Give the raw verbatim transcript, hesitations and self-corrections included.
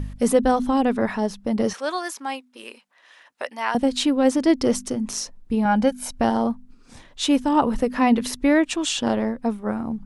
Isabel thought of her husband as little as might be, but now that she was at a distance, beyond its spell, she thought with a kind of spiritual shudder of Rome,